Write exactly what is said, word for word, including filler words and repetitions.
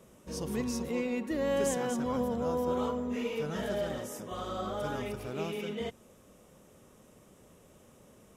صفر صفر تسعة سبعة ثلاثة ثلاثة ثلاثة ثلاثة ثلاثة